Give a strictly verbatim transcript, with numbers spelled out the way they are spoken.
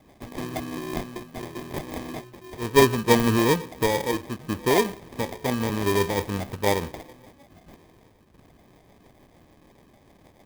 Replacement down here for eight sixty-four, that's one millimeter reversing at the bottom.